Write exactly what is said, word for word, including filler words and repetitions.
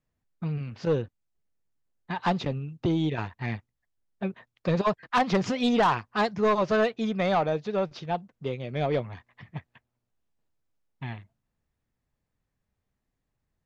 嗯，是，那安全第一啦，哎，嗯，等于说安全是一啦，啊，如果这个一没有了，就说其他零也没有用了，哎，